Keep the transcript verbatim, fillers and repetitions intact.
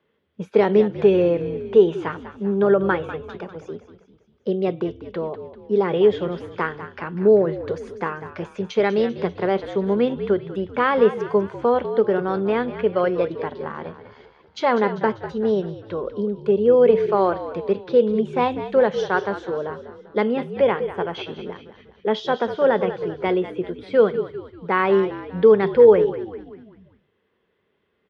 estremamente tesa, non l'ho mai sentita così. E mi ha detto: Ilaria, io sono stanca, molto stanca, e sinceramente attraverso un momento di tale sconforto che non ho neanche voglia di parlare. C'è un abbattimento interiore forte perché mi sento lasciata sola. La mia speranza vacilla. Lasciata sola da chi? Dalle istituzioni, dai donatori.